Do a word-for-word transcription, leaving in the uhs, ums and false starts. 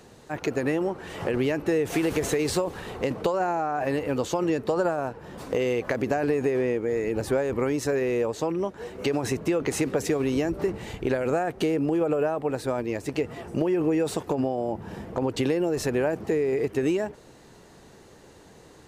Que tenemos, el brillante desfile que se hizo en toda en Osorno y en todas las eh, capitales de, de la ciudad de provincia de Osorno, que hemos asistido, que siempre ha sido brillante y la verdad es que es muy valorado por la ciudadanía, así que muy orgullosos como, como chilenos de celebrar este, este día.